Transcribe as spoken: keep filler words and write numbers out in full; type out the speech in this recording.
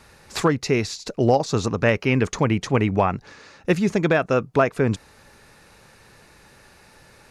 Three test losses at the back end of twenty twenty-one. If you think about the Black Ferns